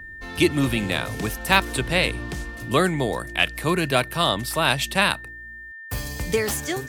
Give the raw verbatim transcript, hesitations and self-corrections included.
Get moving now with Tap to Pay. Learn more at coda dot com slash tap. There's still